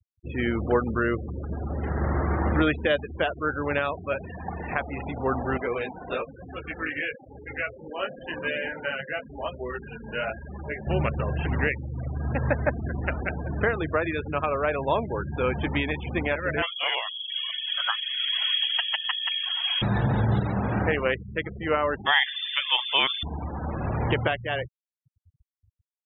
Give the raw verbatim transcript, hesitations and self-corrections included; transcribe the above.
to Board and Brew. Really sad that Fat Burger went out, but happy to see Board and Brew go in. So it's supposed to be pretty good. We got some lunch and then uh, got some longboards and uh, I can fool myself. Should be great. Apparently, Brady doesn't know how to ride a longboard, so it should be an interesting afternoon. Anyway, take a few hours. Get back at it.